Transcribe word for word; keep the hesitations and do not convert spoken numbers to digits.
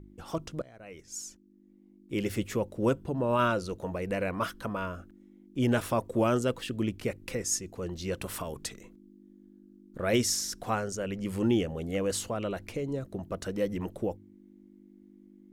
Hotuba ya rais ilifichua kuwepo mawazo kwamba idara ya mahakama inafaa kuanza kushughulikia kesi kwa njia tofauti. Rais kwanza alijivunia mwenyewe swala la Kenya kumpata jaji mkuu